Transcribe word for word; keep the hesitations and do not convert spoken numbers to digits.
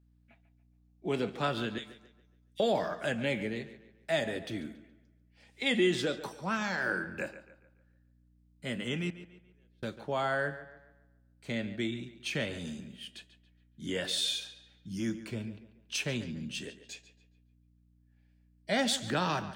with a positive or a negative attitude. It is acquired, and anything that's acquired can be changed. Yes, you can change it. Ask God